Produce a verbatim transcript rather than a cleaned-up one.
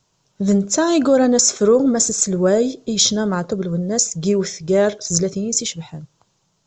D netta i yuran asefru Mass Aselway i yecna Meɛtub Lwennas deg yiwet gar tezlatin-is icebḥen.